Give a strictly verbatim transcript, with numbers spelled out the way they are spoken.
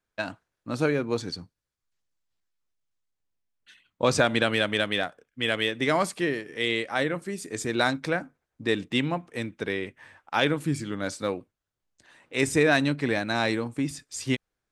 Ya, no sabías vos eso. O sea, mira, mira, mira, mira, mira, mira. Digamos que eh, Iron Fist es el ancla del team up entre Iron Fist y Luna Snow. Ese daño que le dan a Iron Fist siempre